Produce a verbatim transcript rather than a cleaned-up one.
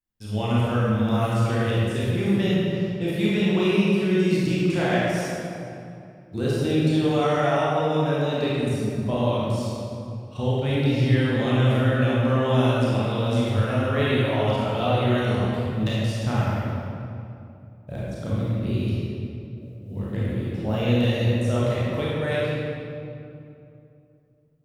Is one of her monster hits. If you've been if you've been wading through these deep tracks, listening to our album of Emily Dickinson poems, hoping to hear one of her number ones, one of the ones you've heard on the radio all the time, well, you're in luck. Next time, that's going to be, we're going to be playing the hits. Okay, quick break.